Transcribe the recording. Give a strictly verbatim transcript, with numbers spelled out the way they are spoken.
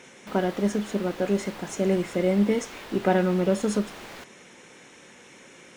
para tres observatorios espaciales diferentes y para numerosos observatorios